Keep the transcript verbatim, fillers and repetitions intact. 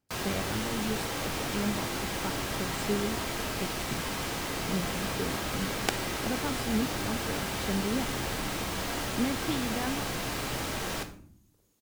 strävande just enbart ett fack kulturtext information. Och det fanns så mycket jag inte kände igen. Med tiden